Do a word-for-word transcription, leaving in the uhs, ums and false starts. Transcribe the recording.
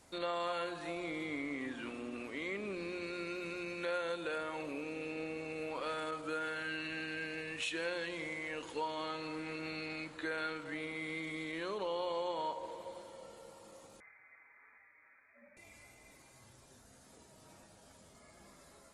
العزيز إن له أبا شيخا كبيرا